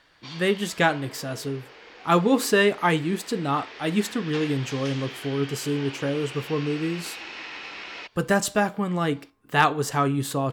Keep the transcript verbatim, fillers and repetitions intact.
They've just gotten excessive. I will say, I used to not, I used to really enjoy and look forward to seeing the trailers before movies. But that's back when, like, that was how you saw